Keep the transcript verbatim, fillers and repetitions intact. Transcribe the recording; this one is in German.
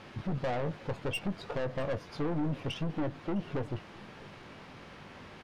Hierbei, dass der Stützkörper aus Zonen verschiedener Durchlässigkeiten